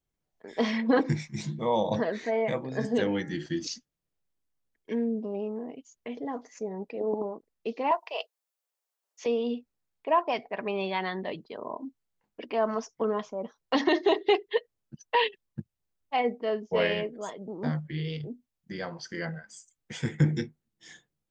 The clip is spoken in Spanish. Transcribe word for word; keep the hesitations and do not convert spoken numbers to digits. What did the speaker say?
No, Pero, la pusiste muy difícil. mm, bueno, es, es la opción que hubo. Y creo que sí, creo que terminé ganando yo, porque vamos uno a cero. Entonces, Bueno, bueno, está bien. Digamos que ganas.